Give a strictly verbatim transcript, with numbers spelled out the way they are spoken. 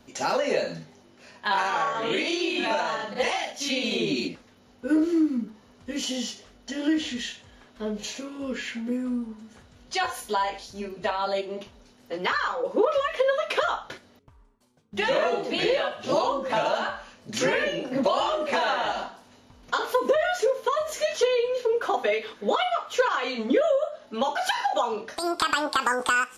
Italian. Arrivederci. Mmm, this is delicious and so smooth. Just like you, darling. And now, who would like another cup? Don't be a plonker, drink vodka! And for those who fancy a change from coffee, why not try new Mocha Choco Bonk? Binka, banka, bonka.